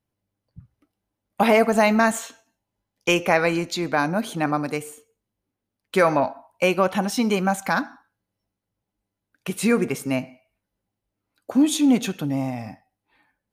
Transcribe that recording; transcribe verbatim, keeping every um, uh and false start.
おはようございます。英会話 YouTuber のひなまむです。今日も英語を楽しんでいますか？月曜日ですね。今週ね、ちょっとね、